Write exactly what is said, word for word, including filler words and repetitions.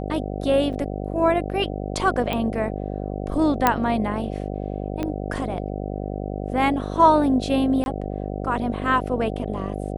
I gave the cord a great tug of anger, pulled out my knife, and cut it. Then, hauling Jamie up, got him half awake at last.